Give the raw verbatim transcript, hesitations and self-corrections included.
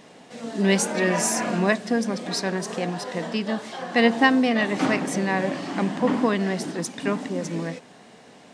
nuestros muertos, las personas que hemos perdido, pero también a reflexionar un poco en nuestras propias muertes.